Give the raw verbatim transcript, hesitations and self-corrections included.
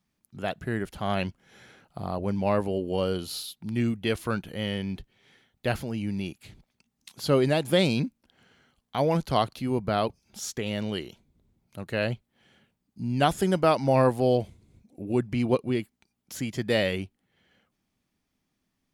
that period of time uh, when Marvel was new, different, and definitely unique. So in that vein, I want to talk to you about Stan Lee, okay? Nothing about Marvel would be what we see today